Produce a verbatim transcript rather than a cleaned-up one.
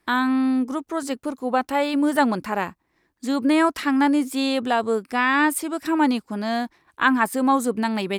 आं ग्रुप प्रजेक्टफोरखौबाथाय मोजां मोनथारा। जोबनायाव थांनानै जेब्लाबो गासैबो खामानिखौनो आंहासो मावजोबनांनाय